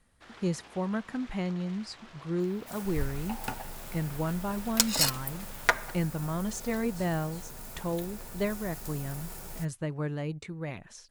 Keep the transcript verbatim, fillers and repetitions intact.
His former companions grew aweary, and one by one died, and the monastery bells tolled their requiem as they were laid to rest.